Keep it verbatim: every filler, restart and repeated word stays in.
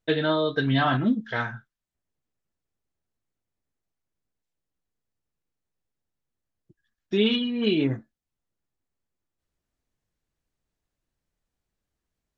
que no terminaba nunca. Sí,